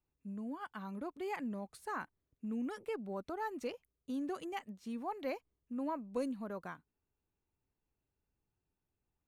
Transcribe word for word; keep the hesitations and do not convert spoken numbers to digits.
ᱱᱚᱶᱟ ᱟᱸᱜᱨᱚᱯ ᱨᱮᱭᱟᱜ ᱱᱚᱠᱥᱟ ᱱᱩᱱᱟᱹᱜ ᱜᱮ ᱵᱚᱛᱚᱨᱟᱱ ᱡᱮ ᱤᱧ ᱫᱚ ᱤᱧᱟᱹᱜ ᱡᱤᱵᱚᱱ ᱨᱮ ᱱᱚᱶᱟ ᱵᱟᱹᱧ ᱦᱚᱨᱚᱜᱟ ᱾